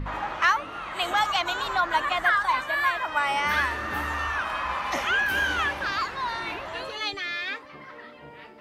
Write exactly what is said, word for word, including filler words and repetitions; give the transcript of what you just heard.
เอ้าในเมื่อแกไม่มีนมแล้วแกจะใส่เสื้อในทำไมอ่ะชื่ออะไรนะ